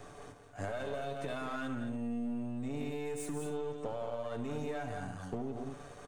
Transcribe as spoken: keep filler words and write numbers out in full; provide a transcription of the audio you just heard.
هلك عني سلطانيه خذ